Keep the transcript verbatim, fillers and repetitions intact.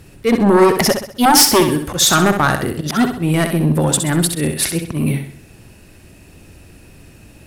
den måde, altså indstillet på samarbejde langt mere end vores nærmeste slægtninge.